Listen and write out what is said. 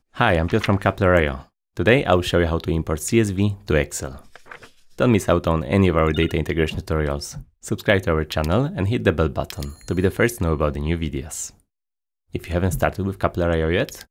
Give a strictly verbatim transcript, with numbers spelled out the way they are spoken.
Hi, I'm Piotr from Kapler dot i o. Today I will show you how to import C S V to Excel. Don't miss out on any of our data integration tutorials. Subscribe to our channel and hit the bell button to be the first to know about the new videos. If you haven't started with Kapler dot i o yet,